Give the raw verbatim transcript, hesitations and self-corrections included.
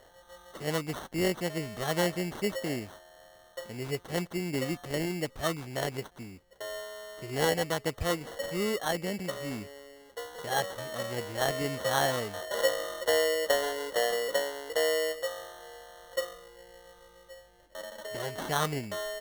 Cannabis Spearcat is brothers and sisters, and is attempting to reclaim the pug's majesty, to learn about the pug's true identity, that of the dragon tide. John Shaman,